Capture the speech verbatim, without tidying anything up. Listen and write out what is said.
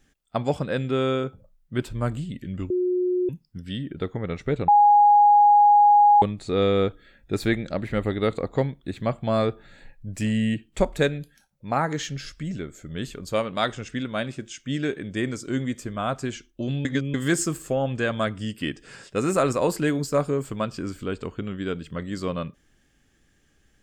am Wochenende mit Magie in Berührung. Wie? Da kommen wir dann später noch. Und äh, deswegen habe ich mir einfach gedacht, ach komm, ich mach mal die Top zehn magischen Spiele für mich. Und zwar mit magischen Spielen meine ich jetzt Spiele, in denen es irgendwie thematisch um eine gewisse Form der Magie geht. Das ist alles Auslegungssache. Für manche ist es vielleicht auch hin und wieder nicht Magie, sondern